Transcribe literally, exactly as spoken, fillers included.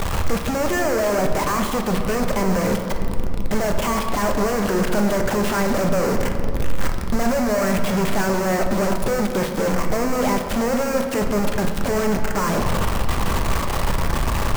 They smolder away like the ashes of burnt embers, and are cast outwardly from their confined abode, nevermore to be found where it once existed, only as smolderous serpents of scorned pride.